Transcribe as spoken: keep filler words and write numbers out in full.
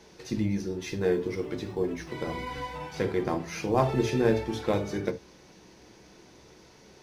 телевизор начинает уже потихонечку там, всякой там шлак начинает спускаться и так.